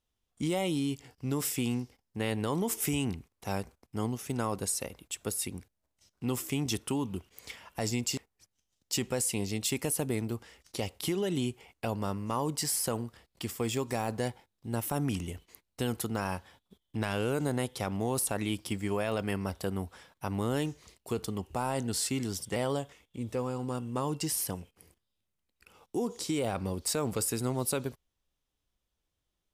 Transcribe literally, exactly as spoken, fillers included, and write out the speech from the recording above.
E aí, no fim, né? Não no fim, tá? Não no final da série. Tipo assim, no fim de tudo, a gente... Tipo assim, a gente fica sabendo que aquilo ali é uma maldição que foi jogada na família. Tanto na, na Ana, né, que é a moça ali que viu ela mesmo matando a mãe, quanto no pai, nos filhos dela. Então é uma maldição. O que é a maldição? Vocês não vão saber.